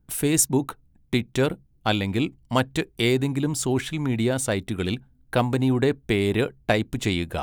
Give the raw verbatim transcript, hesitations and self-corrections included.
Facebook, Twitter അല്ലെങ്കിൽ മറ്റ് ഏതെങ്കിലും സോഷ്യൽ മീഡിയ സൈറ്റുകളിൽ കമ്പനിയുടെ പേര് ടൈപ്പ് ചെയ്യുക.